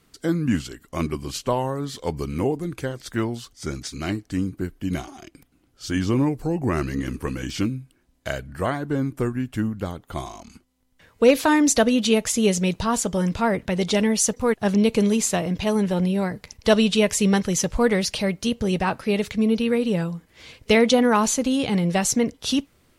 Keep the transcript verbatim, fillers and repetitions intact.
and music under the stars of the Northern Catskills since nineteen fifty-nine. Seasonal programming information at drive in thirty-two dot com. Wave Farms W G X C is made possible in part by the generous support of Nick and Lisa in Palinville, New York. W G X C monthly supporters care deeply about creative community radio. Their generosity and investment keep